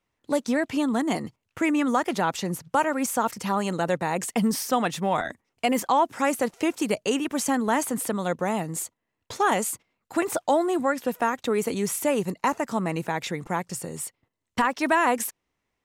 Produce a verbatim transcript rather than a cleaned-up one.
Like European linen, premium luggage options, buttery soft Italian leather bags, and so much more. And is all priced at fifty to eighty percent less than similar brands. Plus, Quince only works with factories that use safe and ethical manufacturing practices. Pack your bags